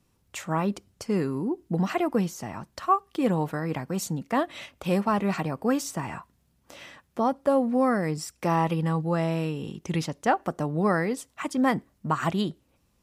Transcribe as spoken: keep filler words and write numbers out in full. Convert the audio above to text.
tried to 뭐뭐 하려고 했어요. talk it over 이라고 했으니까 대화를 하려고 했어요. But the words got in a way. 들으셨죠? But the words. 하지만 말이